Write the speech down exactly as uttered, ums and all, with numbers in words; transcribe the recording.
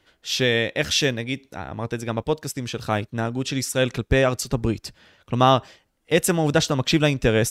שאיך שנגיד, אמרת את זה גם בפודקאסטים שלך, התנהגות של ישראל כלפי ארצות הברית. כלומר, עצם העובדה שאתה מקשיב לאינטרס,